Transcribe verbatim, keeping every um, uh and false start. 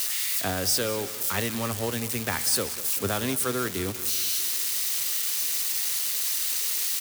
Uh, so I didn't want to hold anything back. So without any further ado,